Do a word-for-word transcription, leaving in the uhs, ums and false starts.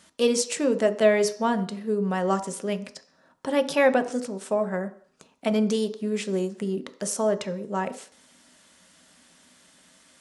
It is true that there is one to whom my lot is linked, but I care but little for her, and indeed usually lead a solitary life.